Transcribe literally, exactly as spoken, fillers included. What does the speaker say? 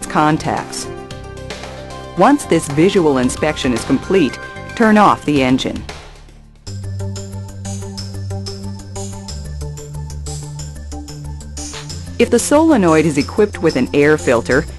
contacts. Once this visual inspection is complete, turn off the engine. If the solenoid is equipped with an air filter,